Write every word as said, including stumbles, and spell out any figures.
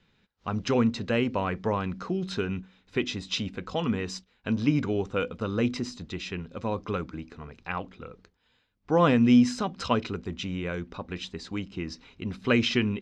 I'm joined today by Brian Coulton, Fitch's chief economist and lead author of the latest edition of our Global Economic Outlook. Brian, the subtitle of the G E O published this week is Inflation